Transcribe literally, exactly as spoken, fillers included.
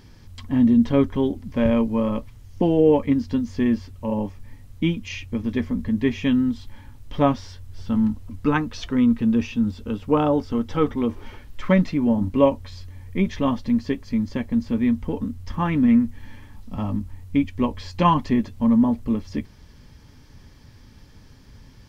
and in total there were four instances of each of the different conditions, plus some blank screen conditions as well, so a total of twenty-one blocks, each lasting sixteen seconds. So the important timing, um, each block started on a multiple of six.